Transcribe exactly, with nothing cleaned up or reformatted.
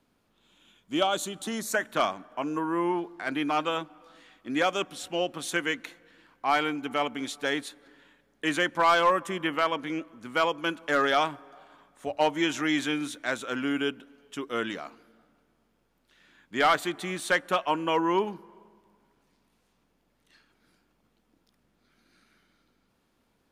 The I C T sector on Nauru and in, other, in the other small Pacific Island developing states is a priority developing, development area for obvious reasons, as alluded to earlier. The I C T sector on Nauru